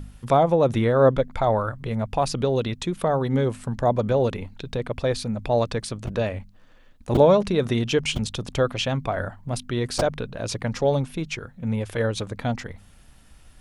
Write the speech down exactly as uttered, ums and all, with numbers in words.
Revival of the Arabic power being a possibility too far removed from probability to take a place in the politics of the day, the loyalty of the Egyptians to the Turkish Empire must be accepted as a controlling feature in the affairs of the country.